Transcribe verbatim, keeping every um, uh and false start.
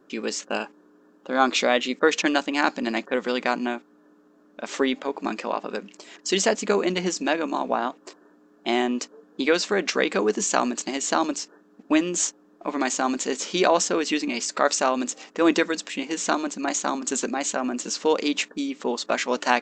was the, the wrong strategy. First turn, nothing happened, and I could have really gotten a, a free Pokemon kill off of it. So he decided to go into his Mega Mawile, and he goes for a Draco with his Salamence, and his Salamence wins over my Salamence. He also is using a Scarf Salamence. The only difference between his Salamence and my Salamence is that my Salamence is full H P, full special attack,